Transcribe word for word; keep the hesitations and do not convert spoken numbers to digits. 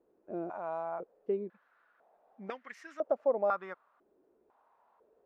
uh, quem não precisa estar formado em